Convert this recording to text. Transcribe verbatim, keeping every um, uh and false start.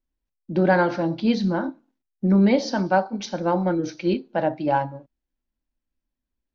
Durant el franquisme, només se'n va conservar un manuscrit per a piano.